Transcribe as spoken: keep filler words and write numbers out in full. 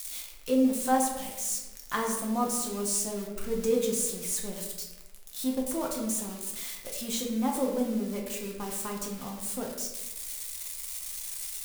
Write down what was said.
In the first place, as the monster was so prodigiously swift, he bethought himself that he should never win the victory by fighting on foot.